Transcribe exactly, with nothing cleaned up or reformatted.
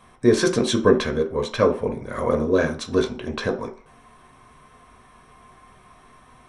The assistant superintendent was telephoning now, and the lads listened intently.